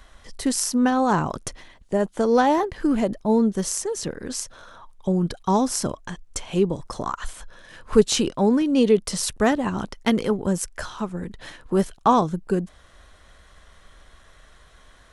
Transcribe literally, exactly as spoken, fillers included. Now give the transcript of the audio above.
to smell out that the lad who had owned the scissors owned also a tablecloth, which he only needed to spread out, and it was covered with all the good